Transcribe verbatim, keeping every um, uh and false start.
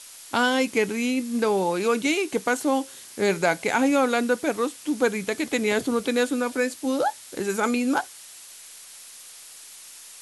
Ay, qué lindo. Y oye, ¿qué pasó? ¿De verdad que, ay, hablando de perros, tu perrita que tenías, tú no tenías una French Poodle? ¿Es esa misma?